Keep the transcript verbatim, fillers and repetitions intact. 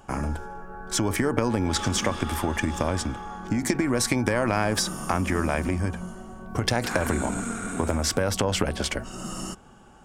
Ireland. So if your building was constructed before two thousand, you could be risking their lives and your livelihood. Protect everyone with an asbestos register.